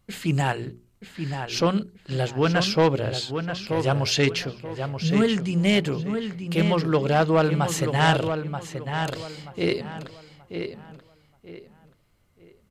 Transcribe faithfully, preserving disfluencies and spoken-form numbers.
final, final son las buenas son obras las buenas que hayamos hecho, que hayamos no, hecho el dinero, no el dinero que hemos logrado almacenar, que hemos logrado almacenar eh, eh,